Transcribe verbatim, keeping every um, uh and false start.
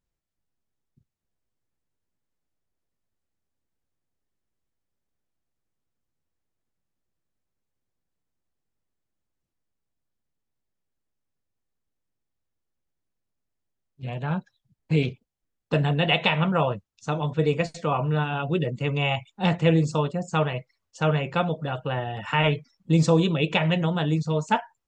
Dạ đó, thì tình hình nó đã căng lắm rồi, xong ông Fidel Castro ông ờ, quyết định theo Nga à, theo Liên Xô chứ. Sau này sau này có một đợt là hai Liên Xô với Mỹ căng đến nỗi mà Liên Xô xách